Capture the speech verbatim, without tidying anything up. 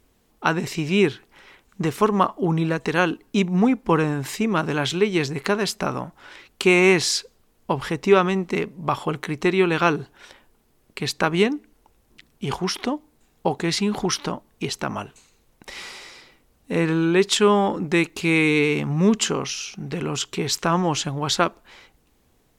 a decidir de forma unilateral y muy por encima de las leyes de cada Estado, que es objetivamente bajo el criterio legal que está bien y justo o que es injusto y está mal. El hecho de que muchos de los que estamos en WhatsApp